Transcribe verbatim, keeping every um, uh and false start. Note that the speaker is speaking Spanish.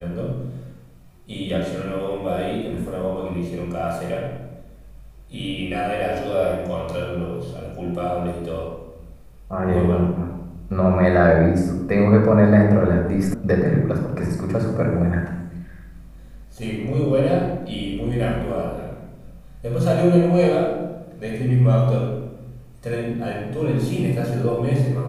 y accionó una bomba ahí, que fue una bomba que le hicieron casera, y nada, era ayuda a encontrar los, a los culpables y todo. Ay, Muy bueno. no, no me la he visto. Tengo que ponerla dentro de la lista de películas porque se escucha súper buena. Sí, muy buena y muy bien actuada. Después salió una nueva de este mismo actor. Está en- Actuó en el cine, está hace dos meses más